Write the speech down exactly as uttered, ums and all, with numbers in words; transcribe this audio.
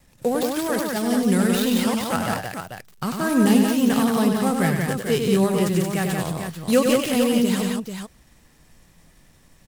Or store selling nourishing health product, offering nineteen online programs that fit your busy schedule. You'll get training to help